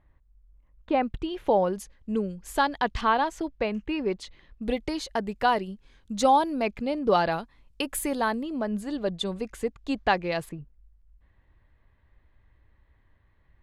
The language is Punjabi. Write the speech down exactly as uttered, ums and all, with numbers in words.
ਕੈਂਪਟੀ ਫਾਲਜ਼ ਨੂੰ ਸੰਨ ਅਠਾਰਾਂ ਸੌ ਪੈਂਤੀ ਵਿੱਚ ਬ੍ਰਿਟਿਸ਼ ਅਧਿਕਾਰੀ ਜੌਨ ਮੈਕਨਿਨ ਦੁਆਰਾ ਇੱਕ ਸੈਲਾਨੀ ਮੰਜ਼ਿਲ ਵਜੋਂ ਵਿਕਸਿਤ ਕੀਤਾ ਗਿਆ ਸੀ।